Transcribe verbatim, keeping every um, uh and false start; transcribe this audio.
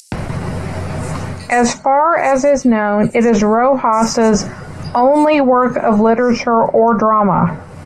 As far as is known, it is Rojas's only work of literature or drama.